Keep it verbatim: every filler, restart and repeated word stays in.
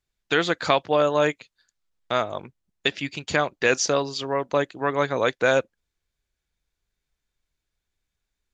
There's a couple I like. Um, if you can count Dead Cells as a roguelike, roguelike, I like that.